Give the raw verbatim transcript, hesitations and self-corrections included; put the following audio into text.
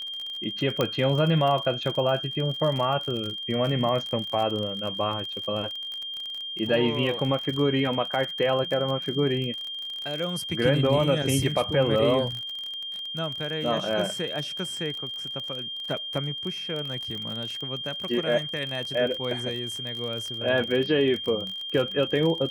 E tipo, tinha uns animais, cada chocolate tinha um formato, tinha um animal estampado na, na barra de chocolate. E daí oh. vinha com uma figurinha, uma cartela que era uma figurinha. Eram uns pequenininhos, grandona, assim, assim, de papelão. Tipo, não, peraí, Não, acho, é. que eu sei, acho que eu sei qual que você tá falando. Tá, tá me puxando aqui, mano. Acho que eu vou até procurar é, na internet depois era... aí esse negócio, velho. É, veja aí, pô. Que eu, eu tenho,